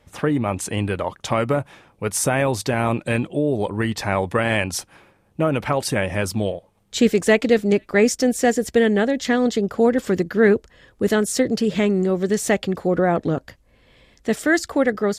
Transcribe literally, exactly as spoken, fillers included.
Three months ended October, with sales down in all retail brands. Nona Peltier has more. Chief Executive Nick Grayston says it's been another challenging quarter for the group, with uncertainty hanging over the second quarter outlook. The first quarter gross